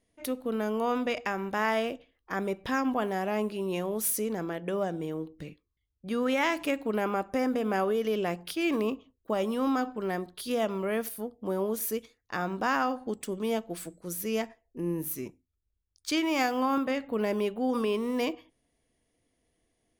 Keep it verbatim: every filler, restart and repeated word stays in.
tu kuna ng'ombe ambaye amepambwa na rangi nyeusi na madoa meupe. Juu yake kuna mapembe mawili, lakini kwa nyuma kuna mkia mrefu mweusi ambao hutumia kufukuzia nzi. Chini ya ng'ombe kuna miguu minne.